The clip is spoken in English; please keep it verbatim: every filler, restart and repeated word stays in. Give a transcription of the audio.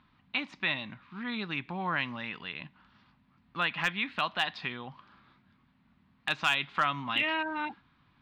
It's been really boring lately. Like, have you felt that too? Aside from, like... Yeah.